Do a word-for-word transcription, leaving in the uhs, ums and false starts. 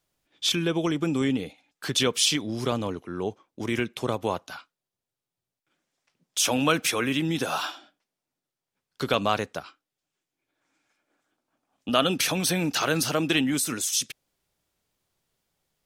실내복을 입은 노인이 그지없이 우울한 얼굴로 우리를 돌아보았다. 정말 별일입니다. 그가 말했다. 나는 평생 다른 사람들의 뉴스를 수집해